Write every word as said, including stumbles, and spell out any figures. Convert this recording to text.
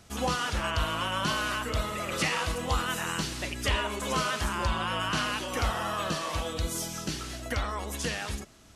Wanna, they just wanna, they just wanna. Girls, girls just